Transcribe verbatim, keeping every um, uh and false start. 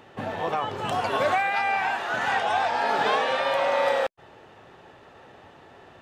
我靠！